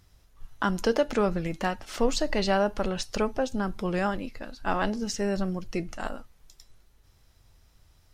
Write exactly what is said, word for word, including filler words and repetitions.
Amb tota probabilitat fou saquejada per les tropes napoleòniques abans de ser desamortitzada.